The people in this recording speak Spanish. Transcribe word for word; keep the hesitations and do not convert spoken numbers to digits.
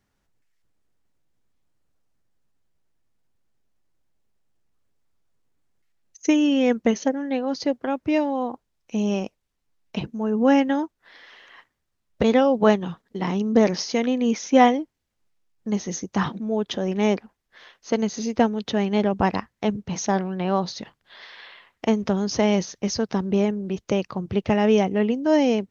Sí, empezar un negocio propio eh, es muy bueno, pero bueno, la inversión inicial necesitas mucho dinero. Se necesita mucho dinero para empezar un negocio. Entonces, eso también, viste, complica la vida. Lo lindo de